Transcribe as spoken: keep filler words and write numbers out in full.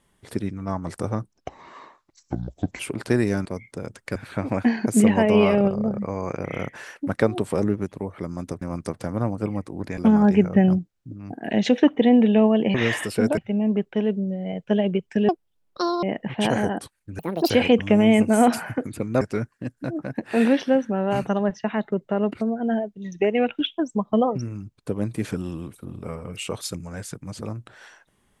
قلت لي ان انا عملتها. طب ما كنتش قلت لي يعني تقعد تتكلم. حاسس دي الموضوع حقيقة والله. اه آه، مكانته في قلبي بتروح لما انت ما انت بتعملها من غير ما تقول يعني لما اه عليها. جدا. مم. شفت الترند اللي هو خد يا اسطى شاتك. الاهتمام بيطلب، طلع بيطلب. اتشحت. اتشحت اتشحت كمان اه. اتشنبت. ملهوش لازمة بقى طالما اتشحت والطلب، فما انا بالنسبة لي ملهوش لازمة خلاص. مم. طب انتي في ال... في الشخص المناسب مثلا